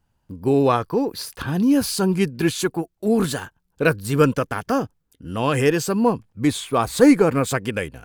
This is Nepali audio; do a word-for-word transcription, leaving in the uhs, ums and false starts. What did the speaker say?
गोवाको स्थानीय सङ्गीत दृश्यको ऊर्जा र जीवन्तता त नहेरेसम्म विश्वासै गर्न सकिँदैन।